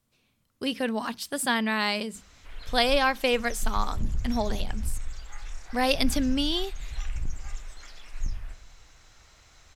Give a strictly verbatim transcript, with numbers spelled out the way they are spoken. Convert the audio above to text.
We could watch the sunrise, play our favorite song, and hold hands, right? And to me,